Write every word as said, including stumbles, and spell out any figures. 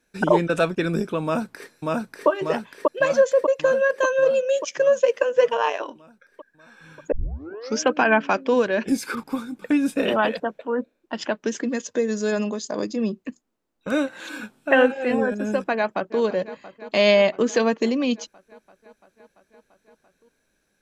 E ainda tava querendo reclamar. Marca, pois marca, é. Mas marca, você tem que aumentar marca, meu limite, que não sei que não sei que lá eu. Se você pagar a fatura. Isso que eu... Pois é. Eu acho que é por, acho que é por isso que minha supervisora não gostava de mim. Eu sei, mas se você pagar a fatura, é, o seu vai ter limite.